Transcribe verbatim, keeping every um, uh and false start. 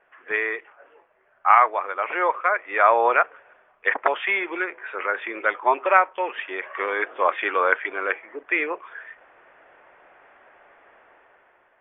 de Aguas de La Rioja, y ahora es posible que se rescinda el contrato, si es que esto así lo define el Ejecutivo,